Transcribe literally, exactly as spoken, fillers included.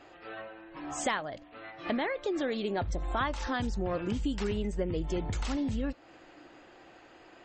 Salad. Americans are eating up to five times more leafy greens than they did twenty years ago.